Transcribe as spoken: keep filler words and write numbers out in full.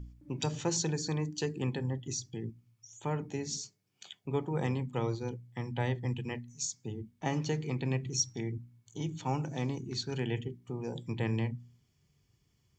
The first solution is check internet speed. For this, go to any browser and type internet speed and check internet speed. If found any issue related to the internet,